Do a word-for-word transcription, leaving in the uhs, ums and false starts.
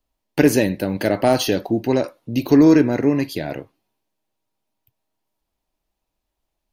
Presenta un carapace a cupola di colore marrone chiaro.